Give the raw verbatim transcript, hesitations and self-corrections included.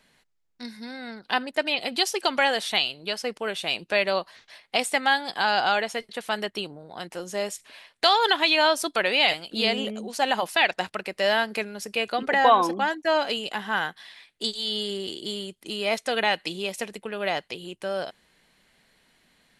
Ujú. A mí también, eh, yo soy comprada de Shane, yo soy puro Shane, pero este man ah, ahora se ha hecho fan de Temu, entonces todo nos ha llegado súper bien y él Mm, usa las ofertas porque te dan que no sé qué, un compra no sé cupón. cuánto y ajá, y, y, y esto gratis y este artículo gratis y todo.